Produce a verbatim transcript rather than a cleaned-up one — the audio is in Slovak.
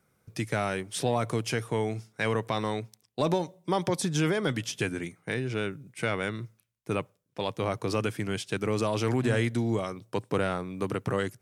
týka aj Slovákov, Čechov, Európanov. Lebo mám pocit, že vieme byť štedrí. Hej? Že, čo ja viem, teda podľa toho, ako zadefinuje štedrosť, ale že ľudia mm. idú a podporia dobré projekty.